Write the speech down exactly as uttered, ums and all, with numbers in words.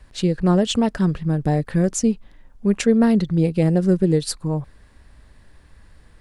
She acknowledged my compliment by a curtsy, which reminded me again of the village squaw.